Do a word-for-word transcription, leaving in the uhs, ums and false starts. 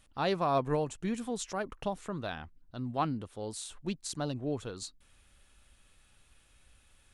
Ivar brought beautiful striped cloth from there, and wonderful, sweet-smelling waters.